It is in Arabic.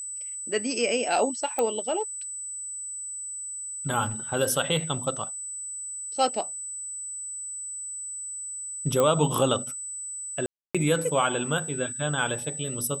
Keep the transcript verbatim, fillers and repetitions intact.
ده دي ايه ايه اقول صح ولا غلط؟ نعم، هذا صحيح أم خطأ؟ خطأ. جوابك غلط. الحديد يطفو على الماء إذا كان على شكل مسطح